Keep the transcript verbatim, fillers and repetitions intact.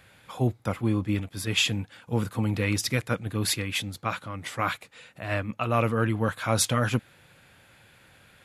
hope that we will be in a position over the coming days to get that negotiations back on track. Um, a lot of early work has started.